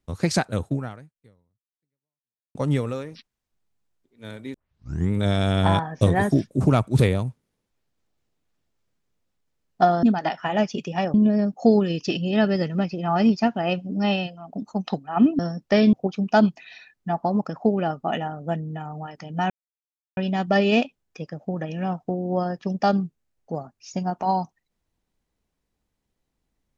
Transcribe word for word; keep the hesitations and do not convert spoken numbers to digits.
Ở khách sạn ở khu nào đấy? Có nhiều nơi là đi là à, ở là... khu, khu nào cụ thể không? Ờ, nhưng mà đại khái là chị thì hay ở khu thì chị nghĩ là bây giờ nếu mà chị nói thì chắc là em cũng nghe nó cũng không thủng lắm. Ờ, tên khu trung tâm nó có một cái khu là gọi là gần uh, ngoài cái Marina Bay ấy, thì cái khu đấy là khu uh, trung tâm của Singapore.